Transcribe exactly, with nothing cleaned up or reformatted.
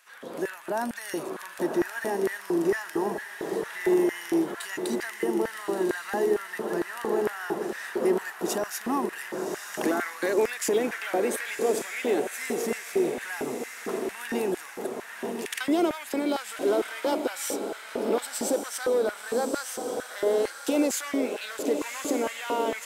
de los grandes competidores a nivel mundial, ¿no? Eh, que aquí también, bueno, en la radio en español, bueno, hemos escuchado su nombre. Claro, es un excelente clavadista y toda su familia. Sí, sí, sí, claro. Muy lindo. Mañana vamos a tener las, las regatas. No sé si sepas algo de las regatas. Eh, ¿Quiénes son los que conocen allá en